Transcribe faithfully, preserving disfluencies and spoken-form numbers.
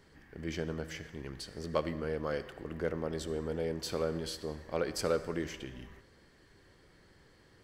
Vyženeme všechny Němce, zbavíme je majetku, odgermanizujeme nejen celé město, ale i celé Podještědí.